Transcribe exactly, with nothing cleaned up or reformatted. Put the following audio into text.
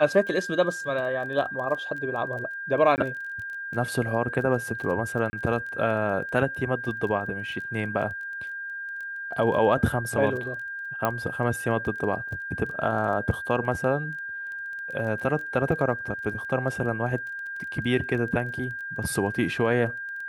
انا سمعت الاسم ده بس ما يعني لا ما اعرفش حد بيلعبها، لا دي عباره عن لا، ايه؟ نفس الحوار كده، بس بتبقى مثلا تلات آه تلات تيمات ضد بعض، مش اتنين بقى، او اوقات خمسة حلو برضو. ده. خمسة خمس تيمات ضد بعض، بتبقى تختار مثلا آه تلات تلاتة كاركتر، بتختار مثلا واحد كبير كده تانكي بس بطيء شوية،